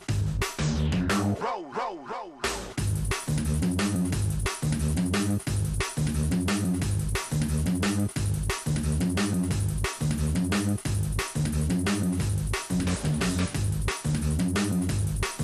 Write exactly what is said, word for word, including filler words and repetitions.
Roll, roll, roll.